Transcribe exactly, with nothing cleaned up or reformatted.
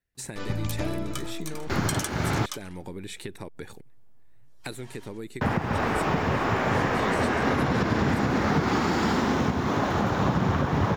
صندلی چرمی بشین و در مقابلش کتاب بخون. از اون کتابایی که